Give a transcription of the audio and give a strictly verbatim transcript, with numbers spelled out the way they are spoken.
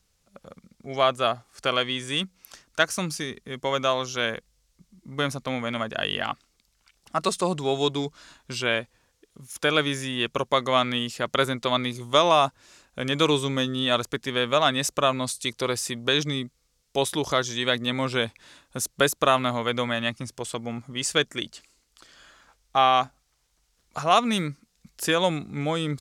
uvádza v televízii, tak som si povedal, že budem sa tomu venovať aj ja. A to z toho dôvodu, že v televízii je propagovaných a prezentovaných veľa nedorozumení a respektíve veľa nesprávností, ktoré si bežný poslucháč, divák nemôže z bezprávneho vedomia nejakým spôsobom vysvetliť. A hlavným cieľom mojím